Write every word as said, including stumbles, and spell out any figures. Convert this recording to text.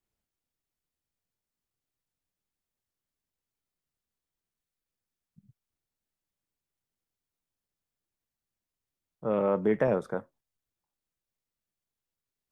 अ, बेटा है उसका।